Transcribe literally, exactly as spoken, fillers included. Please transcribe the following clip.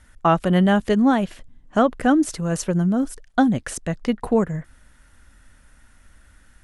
Often enough in life, help comes to us from the most unexpected quarter.